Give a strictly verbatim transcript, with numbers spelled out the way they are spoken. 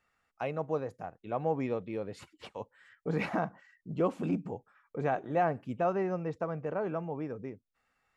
ahí no puede estar. Y lo ha movido, tío, de sitio. O sea, yo flipo. O sea, le han quitado de donde estaba enterrado y lo han movido, tío.